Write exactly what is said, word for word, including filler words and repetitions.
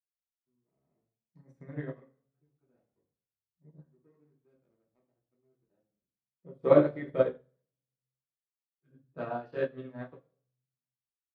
بس نرجع بقى. الديكور بالذات انا بحب احس الناس بتاعتها. طب سؤال اخير طيب، انت شايف مين هياخد